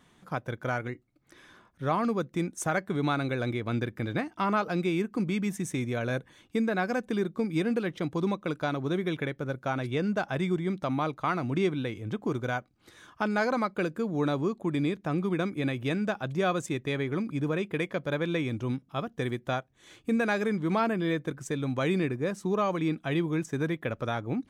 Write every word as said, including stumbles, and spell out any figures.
காத்திருக்கிறார்கள். இராணுவத்தின் சரக்கு விமானங்கள் அங்கே வந்திருக்கின்றன. ஆனால் அங்கே இருக்கும் பிபிசி செய்தியாளர், இந்த நகரத்தில் இருக்கும் இரண்டு லட்சம் பொதுமக்களுக்கான உதவிகள் கிடைப்பதற்கான எந்த அறிகுறியும் தம்மால் காண முடியவில்லை என்று கூறுகிறார். அந்நகர மக்களுக்கு உணவு, குடிநீர், தங்குமிடம் என எந்த அத்தியாவசிய தேவைகளும் இதுவரை கிடைக்கப் பெறவில்லை என்றும் அவர் தெரிவித்தார். இந்த நகரின் விமான நிலையத்திற்கு செல்லும் வழிநெடுக சூறாவளியின் அழிவுகள் சிதறி கிடப்பதாகவும்